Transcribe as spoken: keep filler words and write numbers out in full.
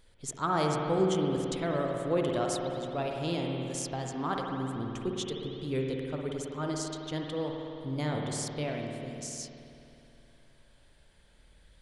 His eyes, bulging with terror, avoided us while his right hand, with a spasmodic movement, twitched at the beard that covered his honest, gentle, and now despairing face.